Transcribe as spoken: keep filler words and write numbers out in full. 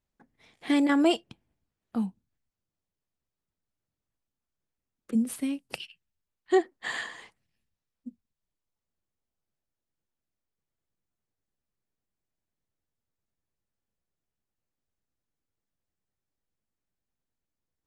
Hai năm ấy. Ồ, chính xác.